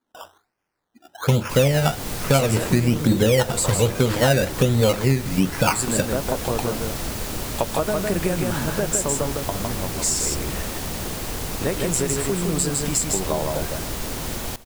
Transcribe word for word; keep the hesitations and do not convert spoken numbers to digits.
Son frère, Carl Philippe Hubert, recevra la seigneurie du Tarse. لكن زريفون وزنفيس قلغاوة